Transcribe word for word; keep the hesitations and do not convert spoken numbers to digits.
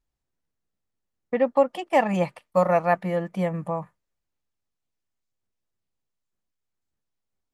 Pero ¿por qué querrías que corra rápido el tiempo?